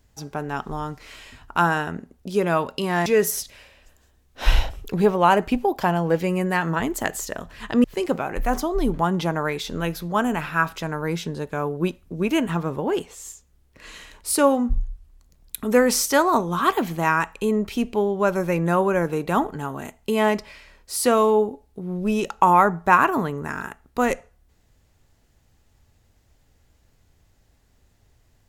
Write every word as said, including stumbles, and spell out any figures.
hasn't been that long. Um, you know, and just, we have a lot of people kind of living in that mindset still. I mean, think about it. That's only one generation, like one and a half generations ago, we, we didn't have a voice. So there's still a lot of that in people, whether they know it or they don't know it. And so we are battling that, but